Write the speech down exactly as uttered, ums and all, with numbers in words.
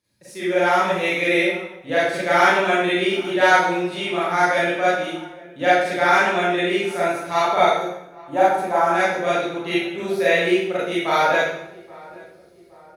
शिवराम हेगड़े, यक्षगान मंडली इडागुंजी महागणपति, यक्षगान मंडली संस्थापक, यक्षगानक बदकुटिट्टू शैलीक प्रतिपादक।